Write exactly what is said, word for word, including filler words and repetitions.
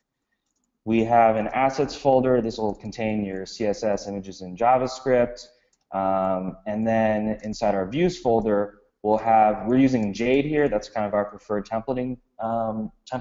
We have an assets folder. This will contain your C S S images in JavaScript. Um, and then inside our views folder, we'll have, we're using Jade here. That's kind of our preferred templating um, template.